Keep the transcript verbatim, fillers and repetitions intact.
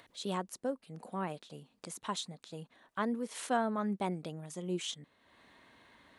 She had spoken quietly, dispassionately, and with firm, unbending resolution.